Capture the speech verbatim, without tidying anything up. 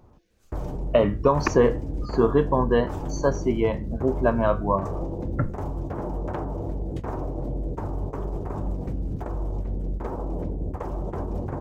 Elle dansait, se répandait, s'asseyait, réclamait à boire.